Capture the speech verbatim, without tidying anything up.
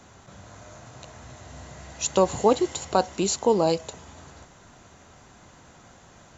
что входит в подписку лайт